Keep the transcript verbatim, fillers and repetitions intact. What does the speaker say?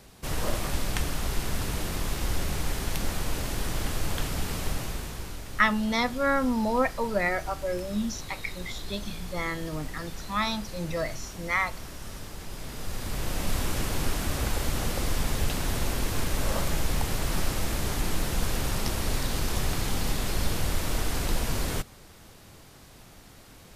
I'm never more aware of a room's acoustic than when I'm trying to enjoy a snack.